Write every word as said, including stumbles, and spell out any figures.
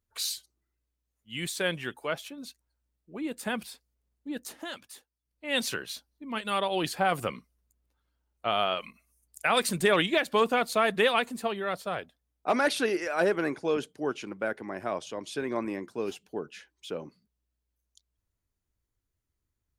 You send your questions. We attempt, we attempt answers. We might not always have them. Um, Alex and Dale, are you guys both outside? Dale, I can tell you're outside. I'm actually, I have an enclosed porch in the back of my house, so I'm sitting on the enclosed porch. So